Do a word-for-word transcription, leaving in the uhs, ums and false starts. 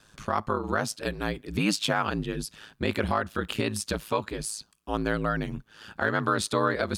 proper rest at night. These challenges make it hard for kids to focus on their learning. I remember a story of a